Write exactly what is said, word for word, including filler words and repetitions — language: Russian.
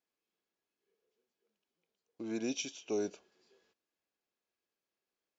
увеличить стоит